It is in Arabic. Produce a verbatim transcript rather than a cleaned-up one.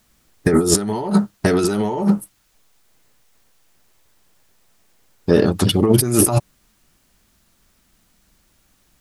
هيبقى زي ما هو هيبقى زي ما هو. إيه، انت مش المفروض بتنزل تحت؟